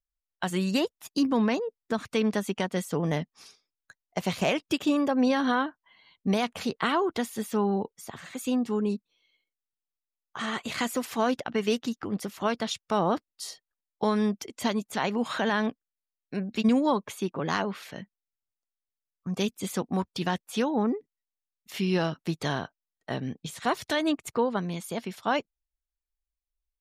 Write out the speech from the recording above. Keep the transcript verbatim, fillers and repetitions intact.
Also jetzt im Moment, nachdem dass ich gerade so eine, eine Verkältung hinter mir habe, merke ich auch, dass es so Sachen sind, wo ich, ah, ich habe so Freude an Bewegung und so Freude an Sport. Und jetzt habe ich zwei Wochen lang bei nur gewesen, laufen. Und jetzt ist so die Motivation für wieder ähm, ins Krafttraining zu gehen, was mir sehr viel Freude